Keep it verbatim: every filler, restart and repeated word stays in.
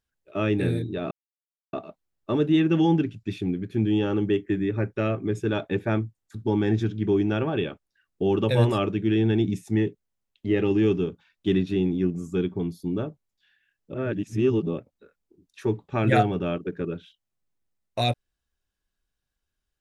Aynen E, ya. A- Ama diğeri de Wonderkid'ti şimdi. Bütün dünyanın beklediği. Hatta mesela F M Football Manager gibi oyunlar var ya. Orada falan evet. Arda Güler'in hani ismi yer alıyordu. Geleceğin yıldızları konusunda. Alex Velo da çok Ya parlayamadı Arda kadar.